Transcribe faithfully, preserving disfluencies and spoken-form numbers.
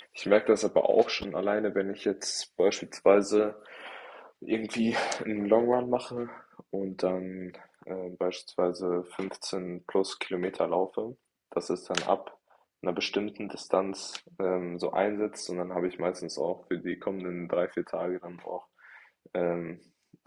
Ich merke das aber auch schon alleine, wenn ich jetzt beispielsweise irgendwie einen Long Run mache und dann äh, beispielsweise fünfzehn plus Kilometer laufe, dass es dann ab einer bestimmten Distanz ähm, so einsetzt und dann habe ich meistens auch für die kommenden drei, vier Tage dann auch ähm,